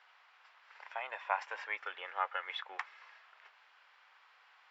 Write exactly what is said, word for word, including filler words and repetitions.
Find the fastest way to Lianhua Primary School.